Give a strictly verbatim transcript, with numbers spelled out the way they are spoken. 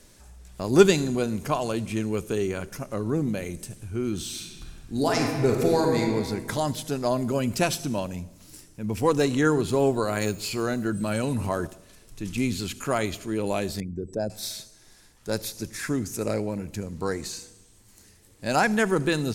Uh, living in college and with a, a, a roommate whose life before me was a constant ongoing testimony. And before that year was over, I had surrendered my own heart to Jesus Christ, realizing that that's, that's the truth that I wanted to embrace. And I've never been the